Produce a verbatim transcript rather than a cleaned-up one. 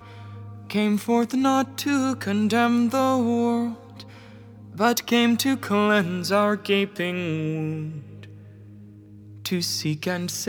came forth not to condemn the world, but came to cleanse our gaping wound, to seek and save.